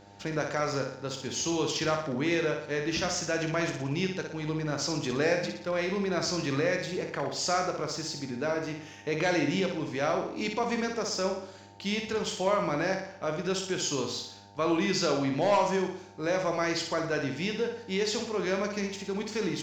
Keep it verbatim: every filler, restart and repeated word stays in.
frente da casa das pessoas, tirar poeira, é, deixar a cidade mais bonita com iluminação de L E D. Então é iluminação de L E D, é calçada para acessibilidade, é galeria pluvial e pavimentação que transforma, né, a vida das pessoas. Valoriza o imóvel, leva mais qualidade de vida e esse é um programa que a gente fica muito feliz.